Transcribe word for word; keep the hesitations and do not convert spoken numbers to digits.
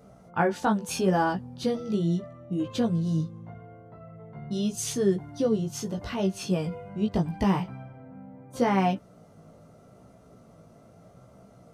而放弃了真理与正义。一次又一次的派遣与等待，在